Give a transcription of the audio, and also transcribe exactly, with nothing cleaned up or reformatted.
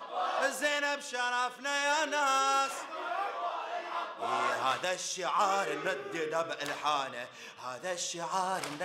زينب شرفنا يا ناس. هذا الشعار نردده بألحانه، هذا الشعار